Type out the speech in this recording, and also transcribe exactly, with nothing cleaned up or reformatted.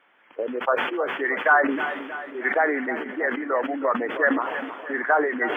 wamepatiwa serikali, serikali imesikia vile wabunge wamesema, serikali